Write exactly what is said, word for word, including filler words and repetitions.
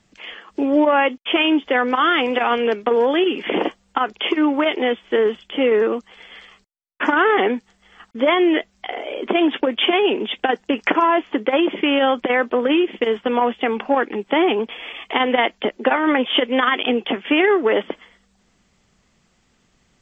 would change their mind on the belief of two witnesses to crime, then uh, things would change. But because they feel their belief is the most important thing and that government should not interfere with